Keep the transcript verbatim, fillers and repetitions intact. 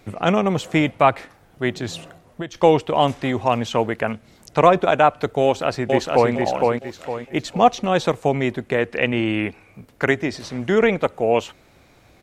Anonymous feedback, which is which goes to Antti Juhani, so we can try to adapt the course as it is going. Is going. It's much nicer for me to get any criticism during the course